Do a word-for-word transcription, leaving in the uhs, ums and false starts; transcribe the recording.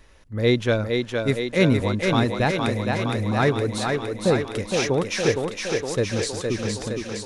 Major, Major, if Major, anyone Major, tried that, Major, that, that, I would, I would, they'd get short shrift, said Missus Hoopington.